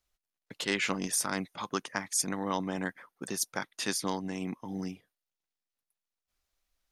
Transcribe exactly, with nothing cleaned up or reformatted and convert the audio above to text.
Occasionally he signed public acts in a royal manner with his baptismal name only.